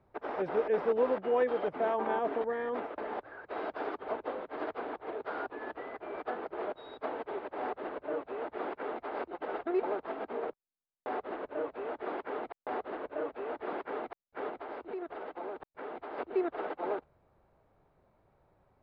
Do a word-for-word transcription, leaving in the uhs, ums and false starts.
Is the, is the little boy with the foul mouth around?